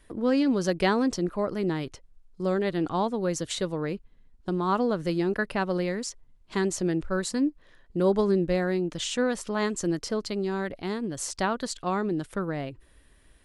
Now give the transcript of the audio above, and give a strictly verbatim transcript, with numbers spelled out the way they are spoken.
William was a gallant and courtly knight, learned in all the ways of chivalry, the model of the younger cavaliers, handsome in person, noble in bearing, the surest lance in the tilting yard, and the stoutest arm in the foray.